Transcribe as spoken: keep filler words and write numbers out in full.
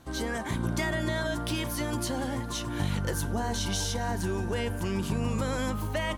Well, Dada never keeps in touch. That's why she shies away from human affection.